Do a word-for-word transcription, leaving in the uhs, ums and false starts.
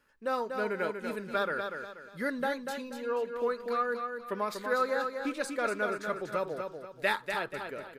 No, no, no, no, no, no even, even better. better. Your nineteen-year-old point guard from Australia, he just got another triple-double. That type of good.